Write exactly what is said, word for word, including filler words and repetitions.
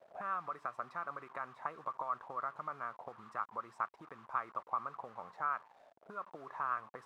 ห้าบริษัทสัญชาติอเมริกันใช้อุปกรณ์โทรคมนาคมจากบริษัทที่เป็นภัยต่อความมั่นคงของชาติเพื่อปูทางไป